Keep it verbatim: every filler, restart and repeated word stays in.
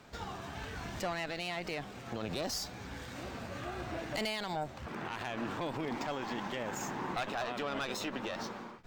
Don't have any idea. You want to guess? An animal. I have no intelligent guess. Okay, um, do you want to make a stupid guess?